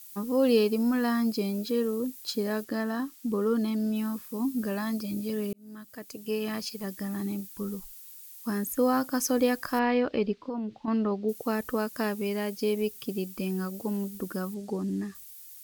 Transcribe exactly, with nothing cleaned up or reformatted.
Manvuuli erimu langi enjeru, kiragala, bbulu n'emmyufu nga langi enjeru eri mu makkati g'eya kiragala ne bbulu. Wansi w'akasolya kaayo eriko omukondo ogukwatwako abeera agyebikkiridde nga gwo muddugavu gwonna.